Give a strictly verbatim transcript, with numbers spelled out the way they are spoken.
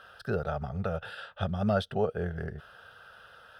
Der er mange, der har meget, meget store øh,